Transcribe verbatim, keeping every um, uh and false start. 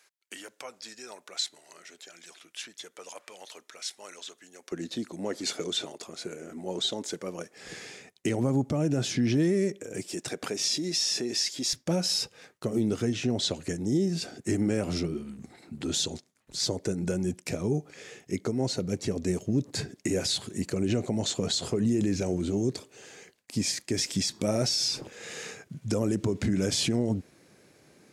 Il n'y a pas d'idée dans le placement, hein. Je tiens à le dire tout de suite, il n'y a pas de rapport entre le placement et leurs opinions politiques, au moins qui seraient au centre. Hein. C'est, moi, au centre, c'est pas vrai. Et on va vous parler d'un sujet qui est très précis, c'est ce qui se passe quand une région s'organise, émerge de centaines d'années de chaos et commence à bâtir des routes, et, à se, et quand les gens commencent à se relier les uns aux autres, qu'est-ce qui se passe dans les populations